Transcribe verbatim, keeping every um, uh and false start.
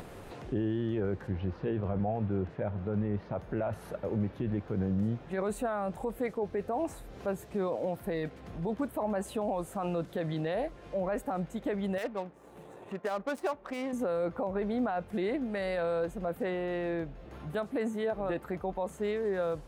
et euh, que j'essaye vraiment de faire donner sa place au métier de l'économie. J'ai reçu un trophée compétences parce qu'on fait beaucoup de formations au sein de notre cabinet. On reste un petit cabinet, donc j'étais un peu surprise quand Rémi m'a appelé, mais euh, ça m'a fait bien plaisir d'être récompensée